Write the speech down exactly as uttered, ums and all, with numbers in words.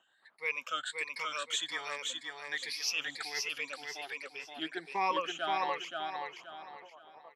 You can follow Sean on